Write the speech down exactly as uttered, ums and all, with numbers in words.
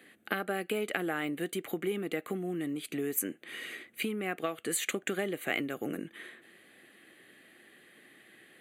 Aber Geld allein wird die Probleme der Kommunen nicht lösen. Vielmehr braucht es strukturelle Veränderungen.